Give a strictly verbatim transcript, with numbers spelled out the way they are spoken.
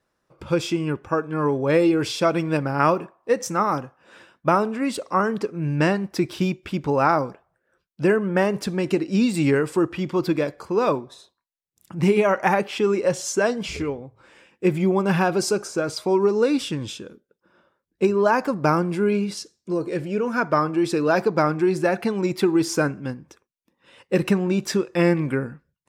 pushing your partner away or shutting them out. It's not. Boundaries aren't meant to keep people out. They're meant to make it easier for people to get close. They are actually essential if you want to have a successful relationship. A lack of boundaries, look, if you don't have boundaries, a lack of boundaries, that can lead to resentment. It can lead to anger.